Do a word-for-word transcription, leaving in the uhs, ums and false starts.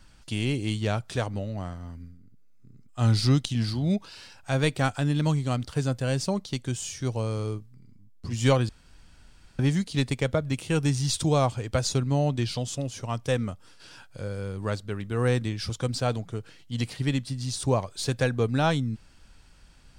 et il y a clairement un, un jeu qu'il joue avec un, un élément qui est quand même très intéressant, qui est que sur euh, plusieurs... Les... On avait vu qu'il était capable d'écrire des histoires et pas seulement des chansons sur un thème, euh, Raspberry Beret, des choses comme ça. Donc euh, il écrivait des petites histoires. Cet album-là, il